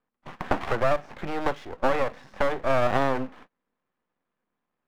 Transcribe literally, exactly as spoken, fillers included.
So that's pretty much all I have to say, uh, and